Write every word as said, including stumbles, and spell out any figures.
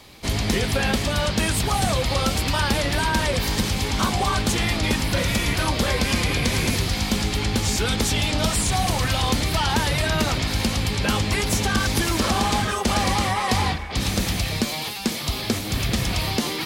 If ever this world was my life, I'm watching it fade away. Searching a soul on fire, now it's time to run away.